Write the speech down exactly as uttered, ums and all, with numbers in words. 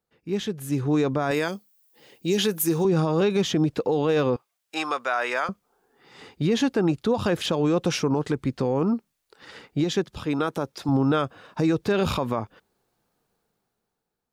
יש את זיהוי הבעיה, יש את זיהוי הרגע שמתעורר עם הבעיה, יש את הניתוח האפשרויות השונות לפתרון, יש את בחינת התמונה היותר רחבה,